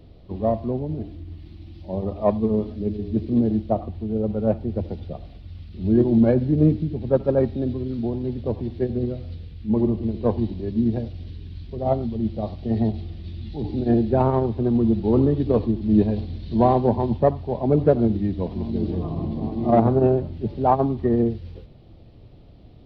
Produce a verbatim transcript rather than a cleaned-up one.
होगा आप लोगों में। और अब मेरे जिस्म मेरी ताकत को ज़्यादा बर्दाश्त नहीं कर सकता। मुझे उम्मीद भी नहीं थी कि खुदा तआला इतने बोलने की तौफीक दे देगा, मगर उसने तौफीक दे दी है। खुदा में बड़ी ताकतें हैं। उसने जहाँ उसने मुझे बोलने की तौफीक दी है वहाँ वो हम सब को अमल करने की तौफीक दे देगा और हमें इस्लाम के